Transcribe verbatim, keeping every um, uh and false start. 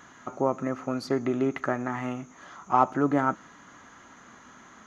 आपको अपने फ़ोन से डिलीट करना है। आप लोग यहाँ